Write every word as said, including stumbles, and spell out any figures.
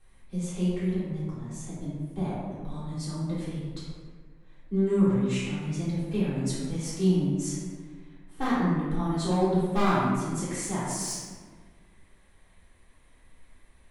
His hatred of Nicholas had been fed upon his own defeat, nourished on his interference with his schemes, fattened upon his old defiance and success.